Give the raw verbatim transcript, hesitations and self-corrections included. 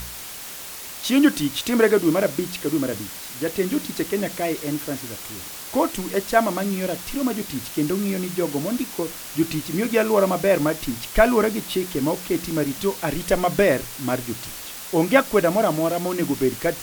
Chieng' jotich timre ga dwe mar abich ka dwe mar abich. Jatend jotich e Kenya kae en Francis Atwoli. Kotu e chama mang'iyo ratiro ma jotich kendo ng'iyo ni jogo mondiko jotich miyogi alwora maber mar tich kaluwore gi chike ma oketi marito arita maber mar jotich. Onge akweda moro amora monego bed ka